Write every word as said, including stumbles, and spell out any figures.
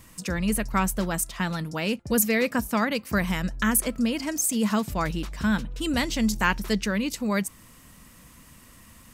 journeys across the West Highland Way was very cathartic for him, as it made him see how far he'd come. He mentioned that the journey towards